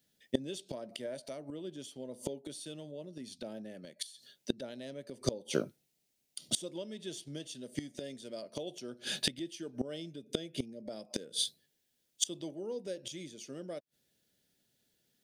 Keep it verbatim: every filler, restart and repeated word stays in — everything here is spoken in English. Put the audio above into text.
In this podcast, I really just want to focus in on one of these dynamics, the dynamic of culture. So let me just mention a few things about culture to get your brain to thinking about this. So the world that Jesus, remember I